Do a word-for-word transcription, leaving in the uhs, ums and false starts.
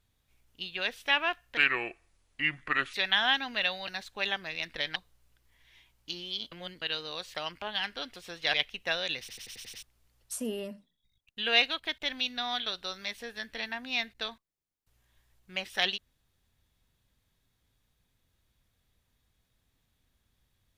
Y yo estaba pero impresionada, número uno, una escuela me había entrenado. Y número dos, estaban pagando, entonces ya había quitado el estrés. Sí. Luego que terminó los dos meses de entrenamiento, me salí